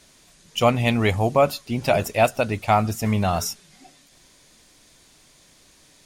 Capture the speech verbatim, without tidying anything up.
John Henry Hobart diente als erster Dekan des Seminars.